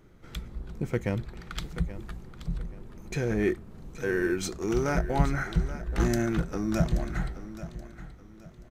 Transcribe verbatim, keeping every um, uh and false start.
If I can. If I can. If I can. Okay, there's that one and that one.